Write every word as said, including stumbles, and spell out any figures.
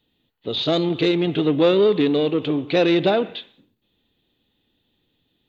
The Son came into the world in order to carry it out.